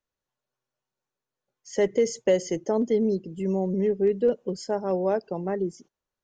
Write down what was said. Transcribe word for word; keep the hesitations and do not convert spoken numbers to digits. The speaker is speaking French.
Cette espèce est endémique du mont Murud au Sarawak en Malaisie.